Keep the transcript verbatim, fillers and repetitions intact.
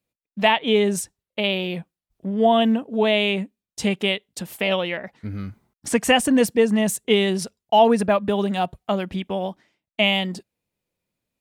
that is a one-way ticket to failure. Mm-hmm. Success in this business is always about building up other people. And